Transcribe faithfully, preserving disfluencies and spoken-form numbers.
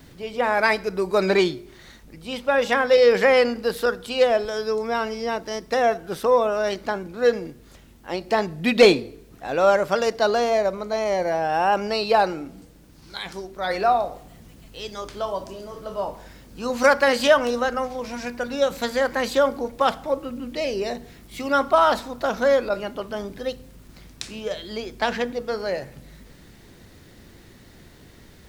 Déjà rien que de conneries. Disparaissant les gènes de sortir, l'humanité en terre de sort est en brune, est en dudé. Alors il fallait aller à amener Yann dans ce près-là, et notre là, et notre là-bas. Il faut faire attention, il va dans vos châteliers, faites attention qu'on ne passe pas de douter. Hein. Si on en passe, il faut tâcher, là, il y a tout un truc, puis tâcher de baiser.